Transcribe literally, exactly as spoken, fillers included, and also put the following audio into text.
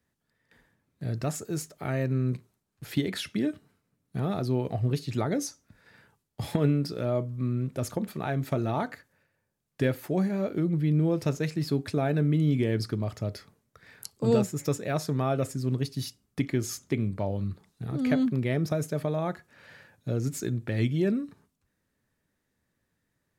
Äh, das ist ein vier X-Spiel, ja, also auch ein richtig langes. Und ähm, das kommt von einem Verlag, der vorher irgendwie nur tatsächlich so kleine Minigames gemacht hat. Und oh. das ist das erste Mal, dass sie so ein richtig dickes Ding bauen. Ja, mhm. Captain Games heißt der Verlag, äh, sitzt in Belgien.